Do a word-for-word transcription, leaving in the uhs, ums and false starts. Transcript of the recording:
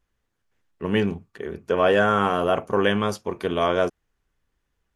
Lo mismo, que te vaya a dar problemas porque lo hagas